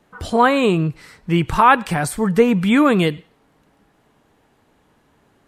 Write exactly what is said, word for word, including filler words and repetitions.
playing the podcast. We're debuting it